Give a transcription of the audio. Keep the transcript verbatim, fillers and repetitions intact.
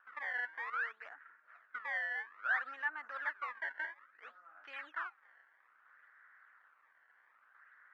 चोरी हो गया। जो अर्मिला में दो लाख पैसा था, एक चेन था।